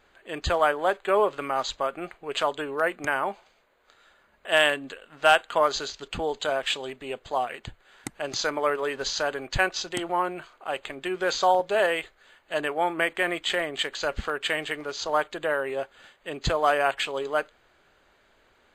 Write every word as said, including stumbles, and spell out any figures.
until I let go of the mouse button, which I'll do right now, and that causes the tool to actually be applied. And similarly, the set intensity one, I can do this all day, and it won't make any change except for changing the selected area until I actually let